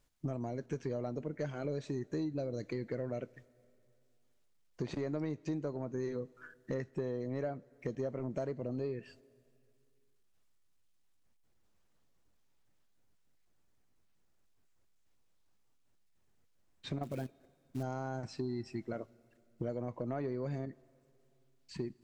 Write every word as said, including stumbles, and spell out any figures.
Normal, te estoy hablando porque, ajá, lo decidiste y la verdad que yo quiero hablarte. Estoy siguiendo mi instinto, como te digo. Este, mira, que te iba a preguntar y por dónde vives. Es una para... Ah, sí, sí, claro. Yo la conozco, no, yo vivo en... Sí.